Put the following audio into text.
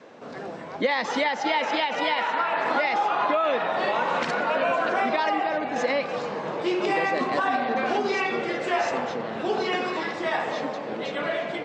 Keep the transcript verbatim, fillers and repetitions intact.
Yes, yes, yes, yes, yes. Yes, good. You gotta be better with this egg. He does that every year. Pull the ankle to your chest. Pull the ankle to your chest.